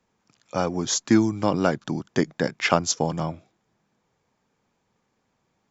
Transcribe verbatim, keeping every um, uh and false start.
I would still not like to take that chance for now.